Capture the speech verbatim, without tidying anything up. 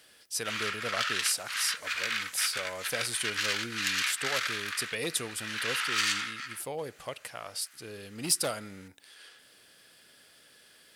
selvom det var det, der var blevet sagt oprindeligt. Så Færdselsstyrelsen var ude i et stort øh, tilbagetog, som vi drøftede i, i, i forrige podcast. Øh, ministeren